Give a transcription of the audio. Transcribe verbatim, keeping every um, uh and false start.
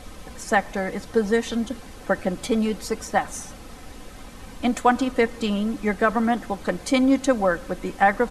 sector is positioned for continued success. In twenty fifteen, your government will continue to work with the agriculture